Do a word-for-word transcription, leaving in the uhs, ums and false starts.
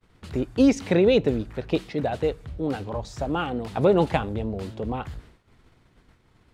Iscrivetevi perché ci date una grossa mano. A voi non cambia molto, ma